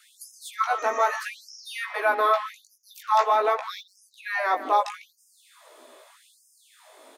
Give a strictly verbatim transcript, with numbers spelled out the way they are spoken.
स्वागत है हमारे चैनल। मेरा नाम आफ्ताब आलम है।